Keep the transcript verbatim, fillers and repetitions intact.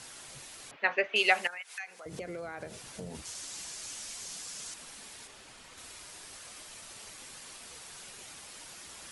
No sé si los noventa en cualquier lugar.